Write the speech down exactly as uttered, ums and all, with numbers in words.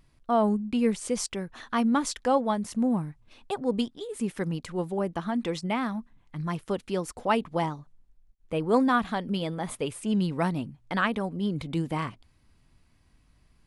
"Oh, dear sister, I must go once more. It will be easy for me to avoid the hunters now, and my foot feels quite well. They will not hunt me unless they see me running, and I don't mean to do that."